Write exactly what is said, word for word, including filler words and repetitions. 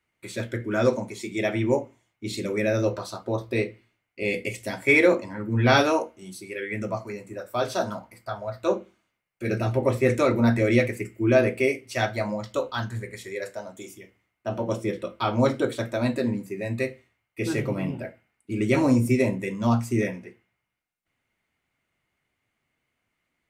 que se ha especulado con que siguiera vivo y se le hubiera dado pasaporte eh, extranjero en algún lado y siguiera viviendo bajo identidad falsa. No, está muerto, pero tampoco es cierto alguna teoría que circula de que ya había muerto antes de que se diera esta noticia. Tampoco es cierto, ha muerto exactamente en el incidente que se comenta. Y le llamo incidente, no accidente.